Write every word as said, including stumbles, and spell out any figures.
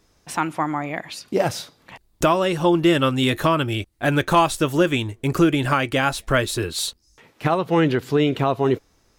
on four more years? Yes. Okay. Dale honed in on the economy and the cost of living, including high gas prices. Californians are fleeing California